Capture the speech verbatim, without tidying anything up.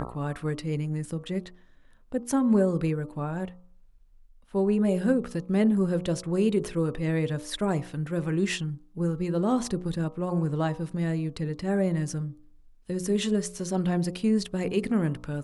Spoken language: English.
required for attaining this object, but some will be required. For we may hope that men who have just waded through a period of strife and revolution will be the last to put up long with a life of mere utilitarianism, though socialists are sometimes accused by ignorant persons